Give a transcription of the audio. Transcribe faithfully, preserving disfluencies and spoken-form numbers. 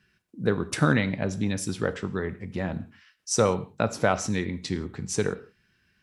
they're returning as Venus is retrograde again. So that's fascinating to consider.